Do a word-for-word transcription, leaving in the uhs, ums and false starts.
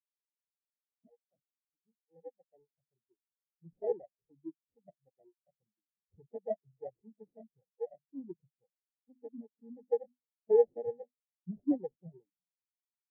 laba dhaqan afar gees misaala waxay geesi saddex dhaqan afar gees shirkadda isgaarsiinta center oo aad ku heli karto si khidmad qiimo jaban tayo sare leh misna la sahlan